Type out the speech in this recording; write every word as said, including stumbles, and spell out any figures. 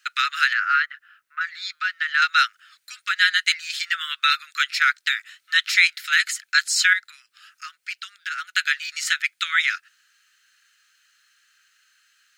Napamahalaan, maliban na lamang kung pananatilihin ng mga bagong contractor na Tradeflex at Serco ang pitong daang tagalinis sa Victoria.